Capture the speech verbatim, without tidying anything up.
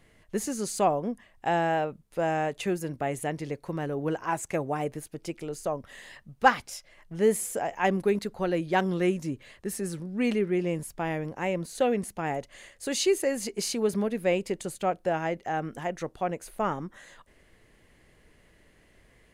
This is a song uh, uh, chosen by Zandile Khumalo. We'll ask her why this particular song. But this, uh, I'm going to call a young lady. This is really, really inspiring. I am so inspired. So she says she was motivated to start the hyd- um, hydroponics farm